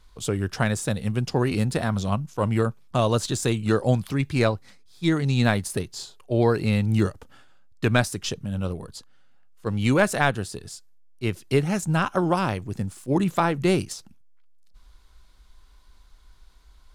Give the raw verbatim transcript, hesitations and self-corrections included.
So you're trying to send inventory into Amazon from your, uh, let's just say your own three P L here in the United States or in Europe, domestic shipment, in other words, from U S addresses. If it has not arrived within forty-five days,